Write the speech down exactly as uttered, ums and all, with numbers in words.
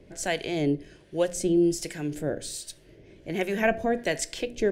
Outside in, what seems to come first? And have you had a part that's kicked your